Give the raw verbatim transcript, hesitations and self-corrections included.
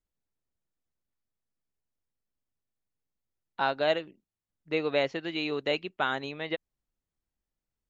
अगर देखो, वैसे तो यही होता है कि पानी में जब